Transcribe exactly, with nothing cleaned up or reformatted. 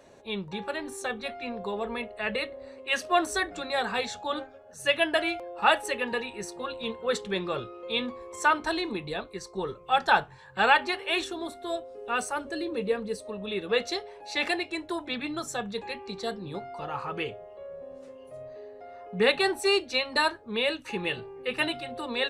in different subject in government aided sponsored junior high school, secondary, higher secondary school in West Bengal in Santali medium school। অর্থাৎ রাজ্যের এই সমস্ত Santali medium যে স্কুলগুলি রয়েছে সেখানে কিন্তু বিভিন্ন সাবজেক্টের টিচার নিয়োগ করা হবে। ভ্যাকেন্সি জেন্ডার মেল ফিমেল, এখানে কিন্তু মেল